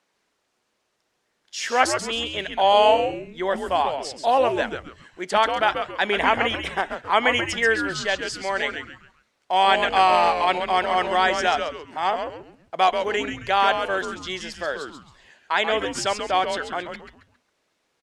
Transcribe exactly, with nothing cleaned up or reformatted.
Trust me in all your thoughts, all of them. We talked about, I mean, how many how many tears were shed this morning on uh, on, on, on Rise Up, huh? About putting God first and Jesus first. I know that some thoughts are un